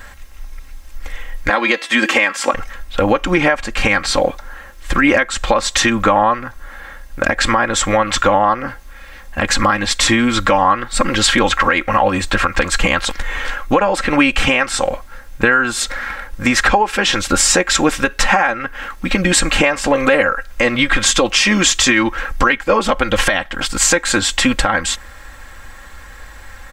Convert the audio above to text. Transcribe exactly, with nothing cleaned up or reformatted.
Now we get to do the canceling. So what do we have to cancel? three x plus two gone. The x minus one's gone. X minus two's gone. Something just feels great when all these different things cancel. What else can we cancel? There's these coefficients, the six with the ten, we can do some canceling there. And you can still choose to break those up into factors. The six is two times